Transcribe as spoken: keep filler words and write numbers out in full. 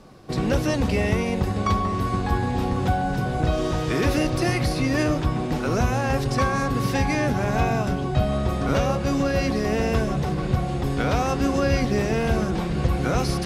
Nothing gained if it takes you a lifetime to figure out. I'll be waiting, I'll be waiting, I'll